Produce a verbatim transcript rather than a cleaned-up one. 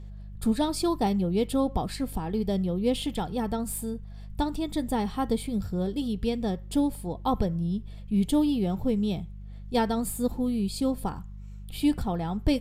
主张修改纽约州保释法律的纽约市长亚当斯，当天正在哈德逊河另一边的州府奥本尼与州议员会面。亚当斯呼吁修法需考量被